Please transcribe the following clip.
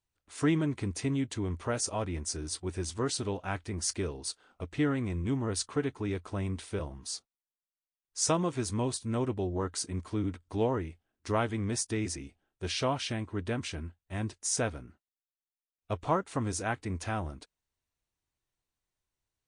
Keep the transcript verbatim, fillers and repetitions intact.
Freeman continued to impress audiences with his versatile acting skills, appearing in numerous critically acclaimed films. Some of his most notable works include Glory, Driving Miss Daisy, The Shawshank Redemption, and Seven. Apart from his acting talent,